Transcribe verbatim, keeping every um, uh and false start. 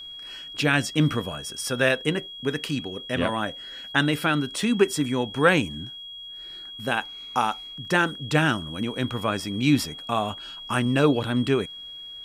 jazz improvisers. So they're in a, with a keyboard, M R I, yep. and they found the two bits of your brain that are damped down when you're improvising music are, I know what I'm doing.